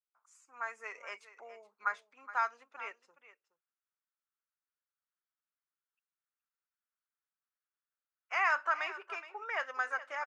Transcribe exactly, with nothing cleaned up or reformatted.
Mas é, é tipo, é, tipo mais pintado, mais de, pintado preto. de preto. É, eu também é, fiquei eu também com medo, mas medo, até